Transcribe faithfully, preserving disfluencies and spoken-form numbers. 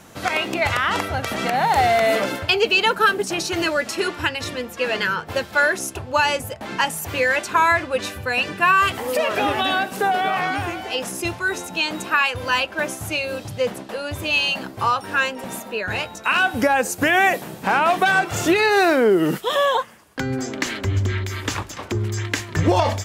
Frank, your ass looks good. In the veto competition, there were two punishments given out. The first was a Spiritard, which Frank got. A super skin tight lycra suit that's oozing all kinds of spirit. I've got spirit. How about you? Whoa!